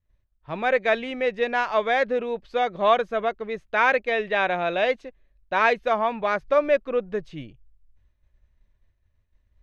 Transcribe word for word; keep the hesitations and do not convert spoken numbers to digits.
हमर गलीमे जेना अवैध रूपसँ घरसभक विस्तार कयल जा रहल अछि ताहिसँ हम वास्तवमे क्रुद्ध छी।